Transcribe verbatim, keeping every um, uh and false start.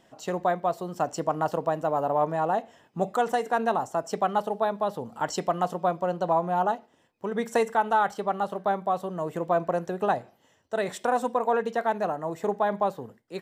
सातशे रुपयांपासून सातशे पन्नास रुपयांचा बाजारभाव मिळाला आहे। मुक्कल साईज कांद्याला सातशे पन्नास रुपयांपासून आठशे पन्नास रुपयांपर्यंत भाव मिळाला आहे। फुल बिग साईज कांदा आठशे पन्नास रुपयांपासून नऊशे रुपयांपर्यंत विकला आहे। तर एक्स्ट्रा सुपर क्वालिटीच्या कांद्याला नऊशे रुपयांपासून एक